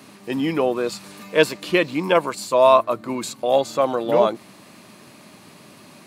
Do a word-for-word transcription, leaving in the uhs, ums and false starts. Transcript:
and you know this, as a kid, you never saw a goose all summer long. Nope.